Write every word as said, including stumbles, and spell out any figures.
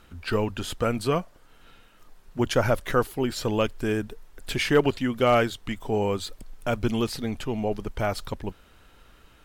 Joe Dispenza, which I have carefully selected to share with you guys because I've been listening to him over the past couple of